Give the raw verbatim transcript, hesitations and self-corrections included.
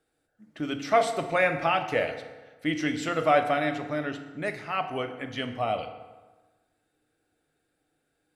to the Trust the Plan podcast, featuring certified financial planners Nick Hopwood and Jim Pilot.